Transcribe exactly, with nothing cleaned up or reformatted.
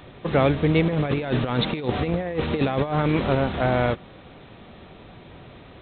रावलपिंडी में हमारी आज ब्रांच की ओपनिंग है। इसके अलावा हम आ, आ,